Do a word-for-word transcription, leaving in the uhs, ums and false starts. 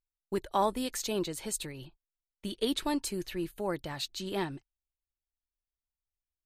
With all the exchange's history, the H one two three four G M